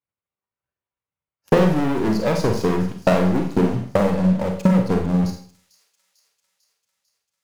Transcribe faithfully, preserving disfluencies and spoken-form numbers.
Fairview is also served bi-weekly by an alternative news